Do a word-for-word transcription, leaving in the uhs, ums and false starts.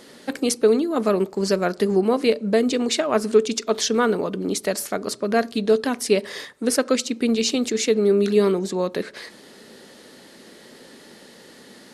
Jak nie spełniła warunków zawartych w umowie, będzie musiała zwrócić otrzymaną od Ministerstwa Gospodarki dotację w wysokości pięćdziesiąt siedem milionów złotych.